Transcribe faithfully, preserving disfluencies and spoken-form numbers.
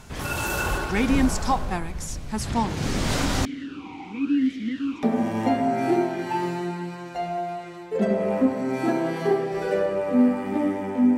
Radiant's top barracks has fallen. Radiant's middle tower.